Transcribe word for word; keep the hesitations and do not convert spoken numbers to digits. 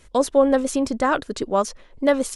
Osborne never seemed to doubt that it was, never